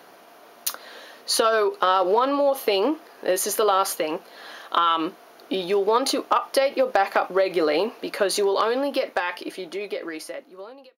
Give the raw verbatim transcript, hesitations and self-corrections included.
So uh, one more thing, this is the last thing, um, you'll want to update your backup regularly, because you will only get back, if you do get reset, you will only get